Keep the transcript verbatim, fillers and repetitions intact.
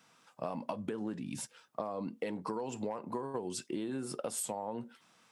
um, abilities. Um, and Girls Want Girls is a song